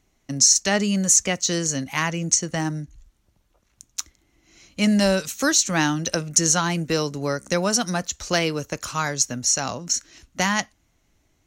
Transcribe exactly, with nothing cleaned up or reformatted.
and studying the sketches and adding to them. In the first round of design build work, there wasn't much play with the cars themselves. That